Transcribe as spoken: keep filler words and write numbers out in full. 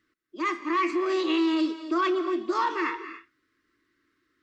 Я спрашиваю, эй, кто-нибудь дома?